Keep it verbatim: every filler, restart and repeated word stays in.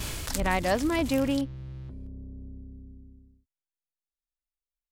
Yet I does my duty.